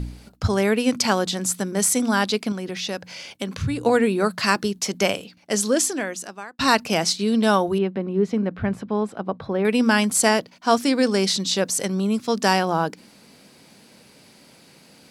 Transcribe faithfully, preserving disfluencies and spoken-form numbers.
Polarity Intelligence, The Missing Logic in Leadership, and pre-order your copy today. As listeners of our podcast, you know we have been using the principles of a polarity mindset, healthy relationships, and meaningful dialogue